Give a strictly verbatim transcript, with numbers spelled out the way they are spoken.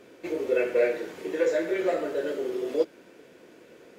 கொடுக்குறேன் பேங்க். இதில் central government என்ன கொடுக்குது?